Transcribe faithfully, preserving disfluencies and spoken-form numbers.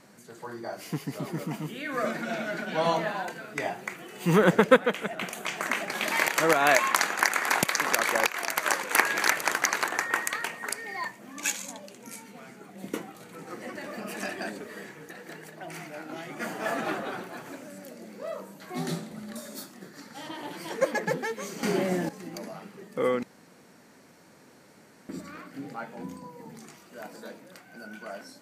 For you guys. So. Hero. Well, yeah. All right. Good job, guys. Oh. Michael. Yeah, and then Bryce.